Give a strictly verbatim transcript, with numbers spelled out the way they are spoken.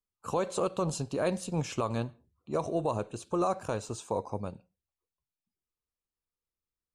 Kreuzottern sind die einzigen Schlangen, die auch oberhalb des Polarkreises vorkommen.